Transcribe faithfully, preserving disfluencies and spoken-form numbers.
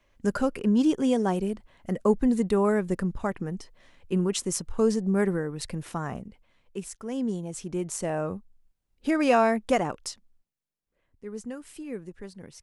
The cook immediately alighted and opened the door of the compartment in which the supposed murderer was confined, exclaiming as he did so, "Here we are, get out!" There was no fear of the prisoner escaping.